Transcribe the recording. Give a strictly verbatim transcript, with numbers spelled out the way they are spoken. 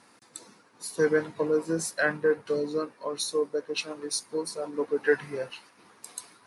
Seven colleges and a dozen or so vocational schools are located here.